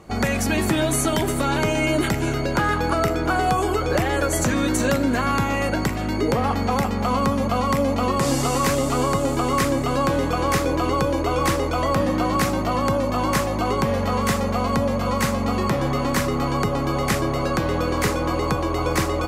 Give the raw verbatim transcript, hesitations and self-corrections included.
Makes me feel so fine. Oh, oh, oh, let us do it tonight. Whoa, oh, oh, oh, oh, oh, oh, oh, oh, oh, oh, oh,